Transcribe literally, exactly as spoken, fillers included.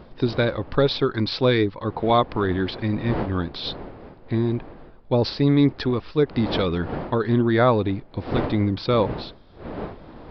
is that oppressor and slave are cooperators in ignorance, and, while seeming to afflict each other, are in reality afflicting themselves.